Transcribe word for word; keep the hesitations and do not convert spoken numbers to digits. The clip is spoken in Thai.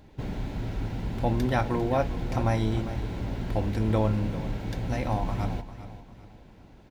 ผมอยากรู้ว่าทำไมผมถึงโดนไล่ออกอะครับ